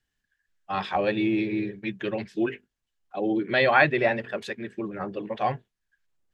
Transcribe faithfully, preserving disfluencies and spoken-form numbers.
مع حوالي مية جرام فول، او ما يعادل يعني بخمسة جنيه فول من عند المطعم.